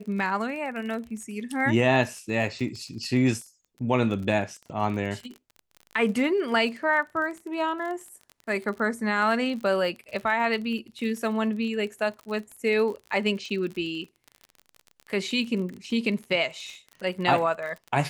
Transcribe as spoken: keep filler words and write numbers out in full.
Mallory. I don't know if you've seen her. Yes, yeah, she, she she's one of the best on there. She, I didn't like her at first, to be honest, like her personality. But like, if I had to be choose someone to be like stuck with too, I think she would be, because she can she can fish like no I, other. I